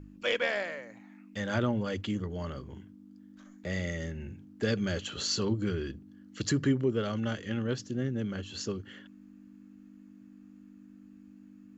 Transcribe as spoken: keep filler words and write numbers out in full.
baby. And I don't like either one of them. And that match was so good. For two people that I'm not interested in, that match was so